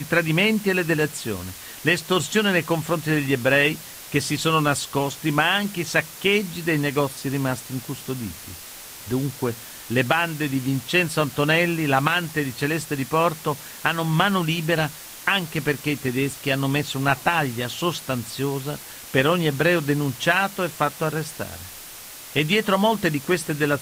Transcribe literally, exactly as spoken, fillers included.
i tradimenti e le delazioni, le estorsioni nei confronti degli ebrei che si sono nascosti, ma anche i saccheggi dei negozi rimasti incustoditi. Dunque, le bande di Vincenzo Antonelli, l'amante di Celeste di Porto, hanno mano libera anche perché i tedeschi hanno messo una taglia sostanziosa per ogni ebreo denunciato e fatto arrestare. E dietro molte di queste delazioni